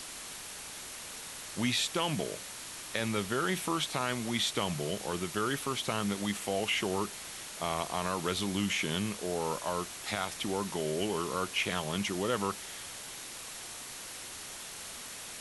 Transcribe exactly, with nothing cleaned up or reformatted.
We stumble. And the very first time we stumble, or the very first time that we fall short uh, on our resolution or our path to our goal or our challenge or whatever,